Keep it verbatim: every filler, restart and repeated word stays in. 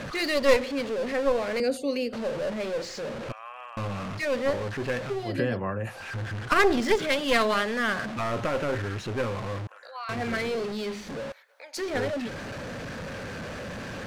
对对对 P 主他说玩那个竖立口的他也是啊，对我觉得我之前我之前也玩那个啊，你之前也玩呐？啊，但但是随便玩玩。哇，还蛮有意思的。之前那个